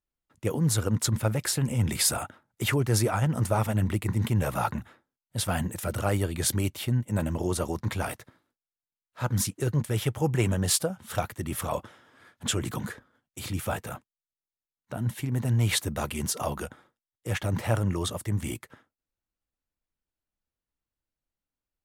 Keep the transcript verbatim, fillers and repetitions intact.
der unserem zum Verwechseln ähnlich sah. Ich holte sie ein und warf einen Blick in den Kinderwagen. Es war ein etwa dreijähriges Mädchen in einem rosaroten Kleid. »Haben Sie irgendwelche Probleme, Mister?« fragte die Frau. »Entschuldigung«, ich lief weiter. Dann fiel mir der nächste Buggy ins Auge. Er stand herrenlos auf dem Weg.